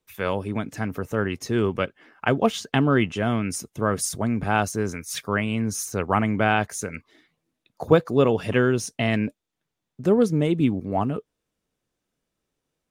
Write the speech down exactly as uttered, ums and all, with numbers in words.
Phil. He went ten for thirty-two, but I watched Emory Jones throw swing passes and screens to running backs and quick little hitters. And there was maybe one,